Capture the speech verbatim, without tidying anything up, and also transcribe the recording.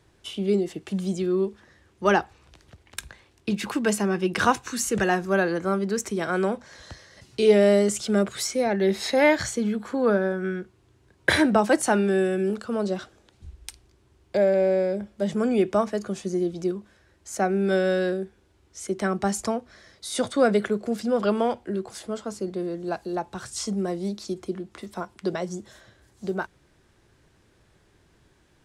suivez, ne fait plus de vidéos, voilà. Et du coup, bah, ça m'avait grave poussé. Bah, la, voilà, la dernière vidéo, c'était il y a un an. Et euh, ce qui m'a poussé à le faire, c'est du coup... Euh, bah, en fait, ça me... Comment dire euh, bah, je m'ennuyais pas, en fait, quand je faisais des vidéos. Ça me... C'était un passe-temps. Surtout avec le confinement. Vraiment, le confinement, je crois, c'est de, la, la partie de ma vie qui était le plus... Enfin, de ma vie. De ma...